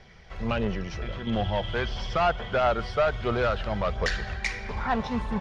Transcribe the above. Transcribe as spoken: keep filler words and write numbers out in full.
من اینجوری شدم. محافظ صد درصد جلوی اشکان باید باشه. همچین